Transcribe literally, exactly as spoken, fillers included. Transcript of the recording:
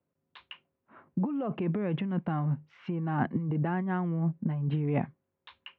Goodluck Ebele Jonathan si na ndịda anyanwụ Naịjirịa.